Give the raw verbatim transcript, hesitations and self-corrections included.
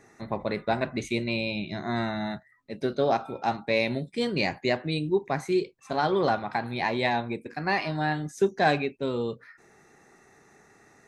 yang favorit banget di sini. Uh, itu tuh aku sampai mungkin ya tiap minggu pasti selalu lah makan mie ayam gitu karena emang suka gitu.